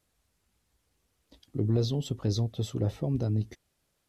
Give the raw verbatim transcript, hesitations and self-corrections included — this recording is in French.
Le blason se présente sous la forme d'un écu.